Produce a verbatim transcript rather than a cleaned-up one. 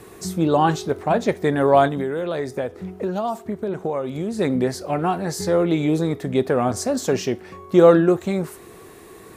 As we launched the project in Iran, we realized that a lot of people who are using this are not necessarily using it to get around censorship. They are looking